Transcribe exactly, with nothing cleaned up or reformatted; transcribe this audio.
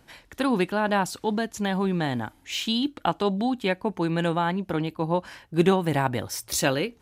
kterou vykládá z obecného jména šíp, a to buď jako pojmenování pro někoho, kdo vyráběl střely,